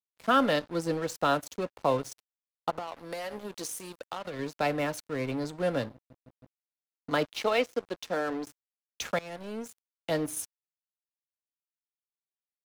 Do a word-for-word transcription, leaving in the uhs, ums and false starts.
Comment was in response to a post about men who deceive others by masquerading as women. My choice of the terms trannies and